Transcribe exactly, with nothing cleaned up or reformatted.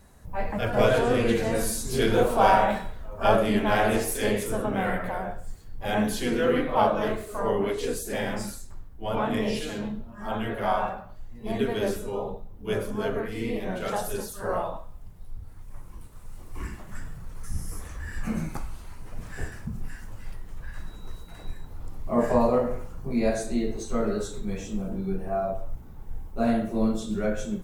I pledge allegiance to the flag of the United States of America and to the republic for which it stands, one nation, under God, indivisible, with liberty and justice for all. Our Father, we ask Thee at the start of this commission that we would have Thy influence and direction